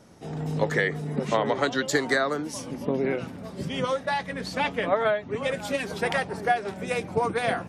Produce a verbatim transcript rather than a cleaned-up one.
Okay, um, one hundred ten gallons. It's over here. Steve, I'll be back in a second. All right. We get a chance to check out this guy's a V eight Corvair.